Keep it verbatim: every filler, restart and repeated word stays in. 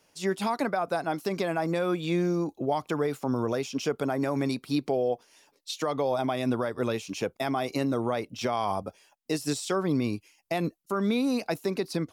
You're talking about that, and I'm thinking, and I know you walked away from a relationship, and I know many people struggle. Am I in the right relationship? Am I in the right job? Is this serving me? And for me, I think it's important